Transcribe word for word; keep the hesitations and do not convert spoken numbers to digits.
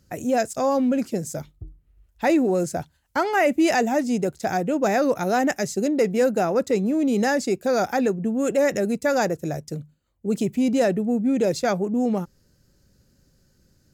a iya tsawon mulkinsa. Haihuwarsa. An haifi Alhaji Dakta Ado Bayero a ranar ashirin da biyar ga watan Yuni na shekarar alif dubu ɗaya da ɗari tara da talatin. Wikipedia dubu biyu da sha hudu.